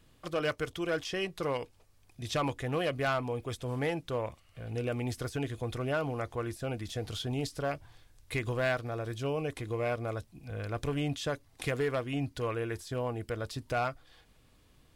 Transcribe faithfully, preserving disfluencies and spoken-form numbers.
Le aperture al centro, diciamo che noi abbiamo in questo momento eh, nelle amministrazioni che controlliamo una coalizione di centrosinistra che governa la regione, che governa la, eh, la provincia, che aveva vinto le elezioni per la città